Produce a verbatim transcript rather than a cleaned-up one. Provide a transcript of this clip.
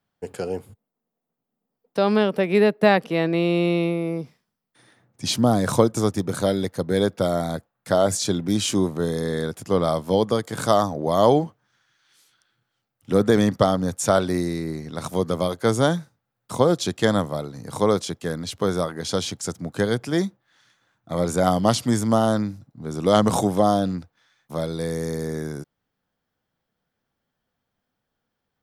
יקרים. תומר, תגיד אתה, כי אני... תשמע, היכולת הזאת היא בכלל לקבל את הכעס של מישהו ולתת לו לעבור דרכך, וואו. לא יודע אם פעם יצא לי לחוות דבר כזה. יכול להיות שכן, אבל, יכול להיות שכן. יש פה איזו הרגשה שקצת מוכרת לי, אבל זה היה ממש מזמן, וזה לא היה מכוון, אבל...